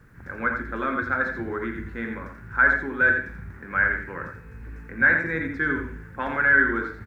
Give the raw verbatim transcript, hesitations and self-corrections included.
and went to Columbus High School, where he became a high school legend in Miami, Florida. In nineteen eighty-two, Paul Mainieri was